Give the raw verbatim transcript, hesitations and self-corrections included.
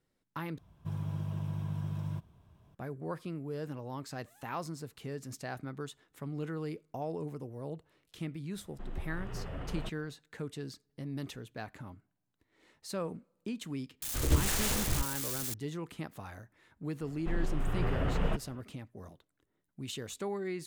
I am by working with and alongside thousands of kids and staff members from literally all over the world can be useful to parents, teachers, coaches, and mentors back home. So each week, I spend some time around the digital campfire with the leaders and thinkers of the summer camp world. We share stories,